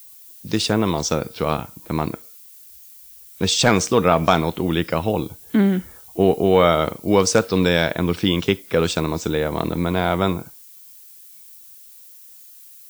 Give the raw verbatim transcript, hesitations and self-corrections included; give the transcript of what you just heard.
det känner man så, tror jag, när man när känslor drabbar en åt olika håll. Mm. Och, och oavsett om det är endorfinkickar, då känner man sig levande. Men även